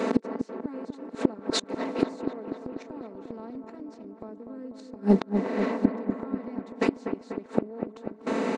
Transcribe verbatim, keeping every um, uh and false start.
Lying panting by the roadside, looking right out piteously for water.